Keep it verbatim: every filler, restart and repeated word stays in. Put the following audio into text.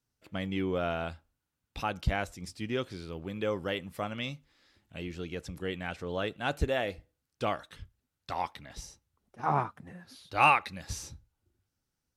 my new uh, podcasting studio because there's a window right in front of me. I usually get some great natural light. Not today. Dark. Darkness. Darkness. Darkness.